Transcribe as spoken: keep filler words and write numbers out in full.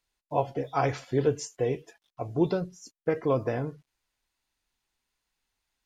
of the I filled state, abundant speculum